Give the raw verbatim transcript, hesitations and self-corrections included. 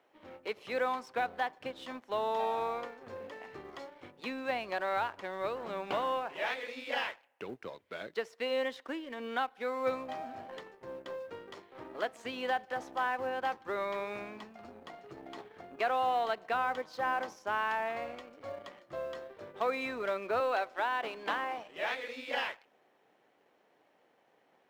If you don't scrub that kitchen floor, you ain't gonna rock and roll no more. Yakety yak! Don't talk back. Just finish cleaning up your room. Let's see that dust fly with that broom. Get all the garbage out of sight, or you don't go at Friday night. Yakety yak!